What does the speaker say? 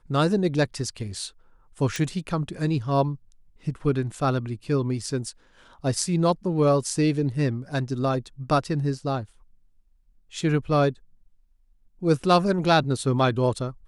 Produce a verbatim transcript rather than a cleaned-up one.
Neither neglect his case, for should he come to any harm, it would infallibly kill me, since I see not the world save in him, and delight but in his life." She replied, "With love and gladness, O my daughter,